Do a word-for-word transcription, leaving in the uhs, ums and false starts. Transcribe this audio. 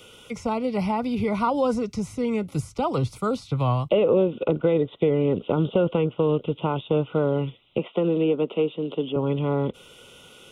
Excited to have you here. How was it to sing at the Stellars, first of all? It was a great experience. I'm so thankful to Tasha for extending the invitation to join her.